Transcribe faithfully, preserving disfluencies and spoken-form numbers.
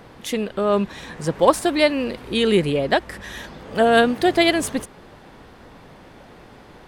način um, zapostavljen ili rijedak. Um, to je taj jedan specifičan